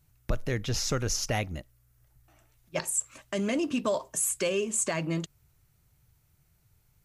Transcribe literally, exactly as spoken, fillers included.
but they're just sort of stagnant. Yes. And many people stay stagnant